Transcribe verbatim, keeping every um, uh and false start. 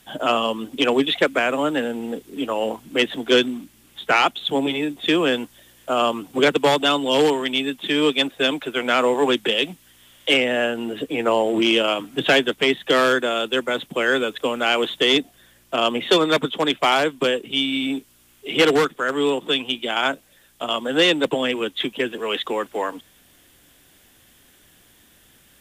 um, you know, we just kept battling and, you know, made some good stops when we needed to. And um, we got the ball down low where we needed to against them because they're not overly big. And, you know, we um, decided to face guard uh, their best player that's going to Iowa State. Um, he still ended up at twenty-five, but he he had to work for every little thing he got. Um, and they ended up only with two kids that really scored for him.